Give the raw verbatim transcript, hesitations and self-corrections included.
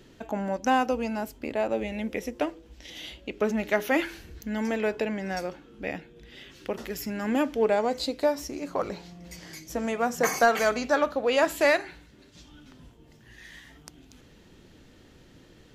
acomodado, bien aspirado, bien limpiecito. Y pues mi café no me lo he terminado, vean. Porque si no me apuraba, chicas, híjole, se me iba a hacer tarde. Ahorita lo que voy a hacer